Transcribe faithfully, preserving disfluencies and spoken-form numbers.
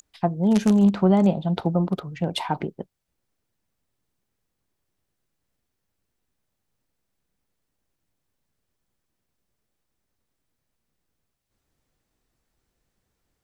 好的，那就说明涂在脸上涂跟不涂是有差别的。